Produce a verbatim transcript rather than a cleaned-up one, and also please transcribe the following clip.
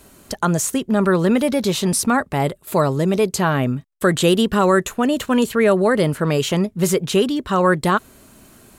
on the Sleep Number limited edition smart bed for a limited time. For J D Power twenty twenty-three award information, visit j d power dot com.